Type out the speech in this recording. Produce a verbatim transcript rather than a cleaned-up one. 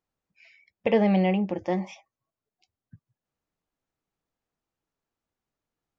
Pero de menor importancia.